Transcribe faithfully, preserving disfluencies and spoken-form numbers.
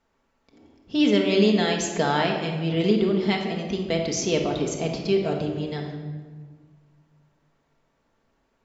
He is a really nice guy and we really don't have anything bad to say about his attitude or demeanour.